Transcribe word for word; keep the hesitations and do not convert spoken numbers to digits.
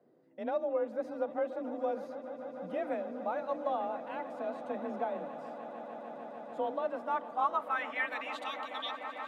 In other words, this is a person who was given by Allah access to His guidance. So Allah does not qualify here that He's talking about